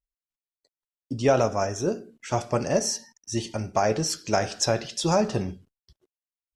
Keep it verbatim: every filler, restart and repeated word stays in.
Idealerweise schafft man es, sich an beides gleichzeitig zu halten.